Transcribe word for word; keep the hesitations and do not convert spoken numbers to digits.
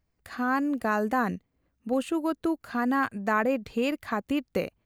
ᱠᱷᱟᱱ ᱜᱟᱞᱫᱟᱱ ᱵᱚᱥᱩᱜᱚᱛᱩ ᱠᱷᱟᱱ ᱟᱜ ᱫᱟᱲᱮ ᱰᱷᱮᱨ ᱠᱷᱟᱹᱛᱤᱨ ᱛᱮ